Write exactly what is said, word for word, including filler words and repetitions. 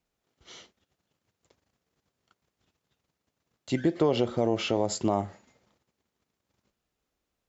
Тебе тоже хорошего сна.